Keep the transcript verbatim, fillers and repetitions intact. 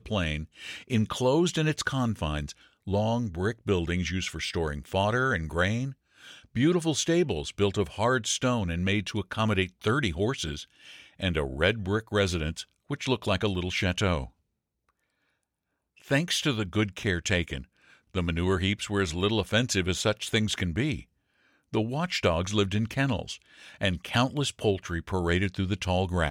plain, enclosed in its confines, long brick buildings used for storing fodder and grain, beautiful stables built of hard stone and made to accommodate thirty horses, and a red brick residence which looked like a little chateau. Thanks to the good care taken, the manure heaps were as little offensive as such things can be. The watchdogs lived in kennels, and countless poultry paraded through the tall grass.